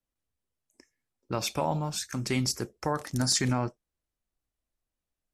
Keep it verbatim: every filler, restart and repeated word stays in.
Las Palmas contains the Parque Nacional